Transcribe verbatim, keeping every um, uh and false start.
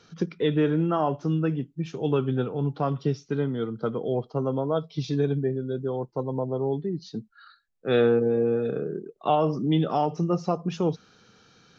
tık ederinin altında gitmiş olabilir. Onu tam kestiremiyorum tabii. Ortalamalar kişilerin belirlediği ortalamalar olduğu için. Ee, az min, altında satmış olsa